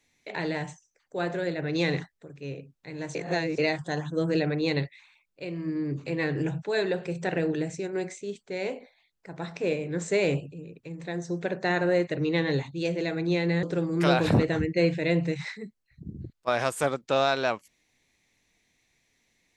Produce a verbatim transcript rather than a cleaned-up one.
a las cuatro de la mañana, porque en la ciudad era hasta las dos de la mañana. En, en a- los pueblos que esta regulación no existe, capaz que, no sé, eh, entran súper tarde, terminan a las diez de la mañana, otro mundo Claro, completamente diferente. podés hacer toda la